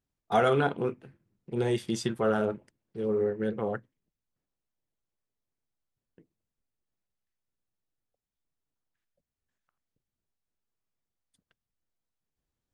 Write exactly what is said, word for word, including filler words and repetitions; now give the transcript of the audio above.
Ahora una, un- una difícil para devolverme el favor.